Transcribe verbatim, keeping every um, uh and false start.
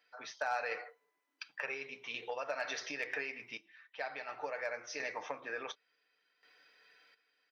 acquistare crediti o vadano a gestire crediti che abbiano ancora garanzie nei confronti dello Stato.